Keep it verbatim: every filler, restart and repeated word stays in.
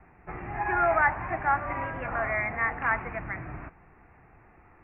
Two robots took off the media motor, and that caused the difference.